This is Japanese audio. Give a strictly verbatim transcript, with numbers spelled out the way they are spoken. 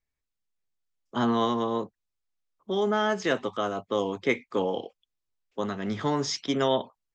あの、東南アジアとかだと結構、こうなんか日本式の